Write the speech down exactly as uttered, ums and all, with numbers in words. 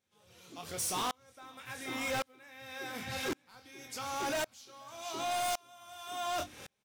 آخه سادم علی ابن ابی طالب شد